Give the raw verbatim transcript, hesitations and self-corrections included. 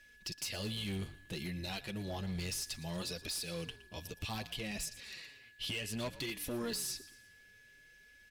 to tell you that you're not going to want to miss tomorrow's episode of the podcast. He has an update for us.